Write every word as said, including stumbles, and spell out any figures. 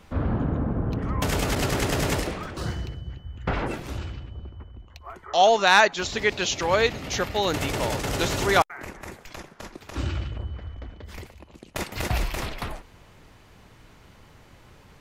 All that just to get destroyed, triple and decalled. There's three op-